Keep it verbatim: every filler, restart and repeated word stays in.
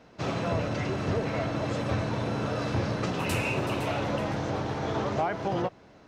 I pulled up.